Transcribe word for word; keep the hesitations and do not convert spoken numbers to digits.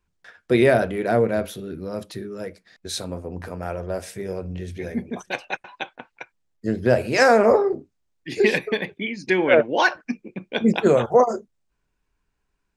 But yeah, dude, I would absolutely love to. Like, some of them come out of left field and just be like, just be like, yeah, yeah he's doing what? He's doing what?